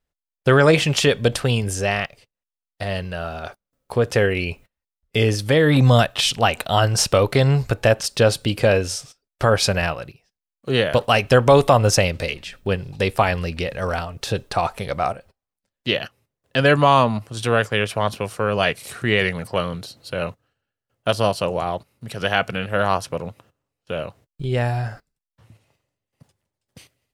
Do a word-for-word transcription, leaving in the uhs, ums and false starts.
the relationship between Zach and uh, Qatari is very much like unspoken, but that's just because personality. Yeah. But like they're both on the same page when they finally get around to talking about it. Yeah. And their mom was directly responsible for like creating the clones. So that's also wild because it happened in her hospital. So yeah.